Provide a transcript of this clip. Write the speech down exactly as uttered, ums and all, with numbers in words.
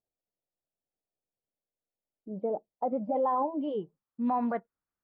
जला अच्छा जलाऊंगी मोमबत्ती।